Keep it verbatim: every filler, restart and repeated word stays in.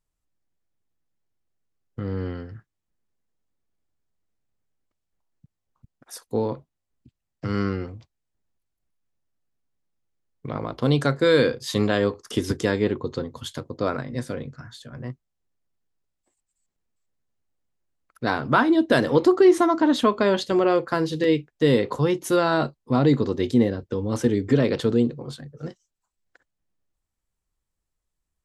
うん。そこ、うん。まあまあ、とにかく信頼を築き上げることに越したことはないね、それに関してはね。だから場合によってはね、お得意様から紹介をしてもらう感じでいって、こいつは悪いことできねえなって思わせるぐらいがちょうどいいのかもしれないけどね。